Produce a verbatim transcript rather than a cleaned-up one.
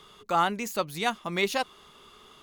ਦੁਕਾਨ ਦੀ ਸਬਜ਼ੀਆਂ ਹਮੇਸ਼ਾ